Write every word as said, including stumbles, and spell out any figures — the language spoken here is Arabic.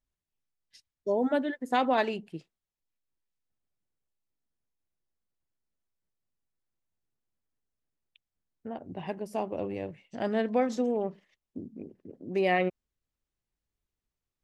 وهم دول اللي بيصعبوا عليكي. لا ده حاجة صعبة قوي قوي. انا برضو يعني